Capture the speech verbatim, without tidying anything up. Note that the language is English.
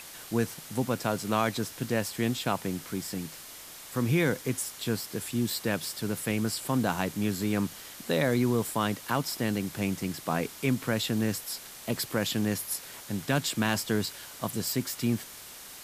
with Wuppertal's largest pedestrian shopping precinct. From here, it's just a few steps to the famous Von der Heydt Museum. There you will find outstanding paintings by Impressionists, Expressionists, and Dutch masters of the sixteenth